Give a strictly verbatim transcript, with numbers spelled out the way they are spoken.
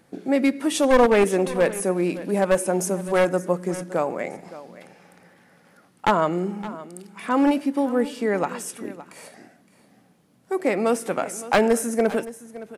maybe push a little ways into it so we, we have a sense of where the book is going. Um, how many people were here last week? Okay, most of us. And this is going to put